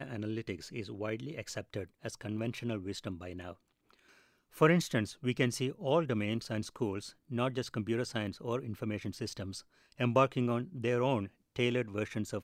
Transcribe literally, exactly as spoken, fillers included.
analytics is widely accepted as conventional wisdom by now. For instance, we can see all domains and schools, not just computer science or information systems, embarking on their own tailored versions of